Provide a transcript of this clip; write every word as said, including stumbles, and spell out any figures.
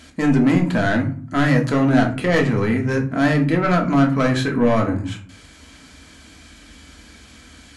In the meantime, I had thrown out casually that I had given up my place at Rawdon's.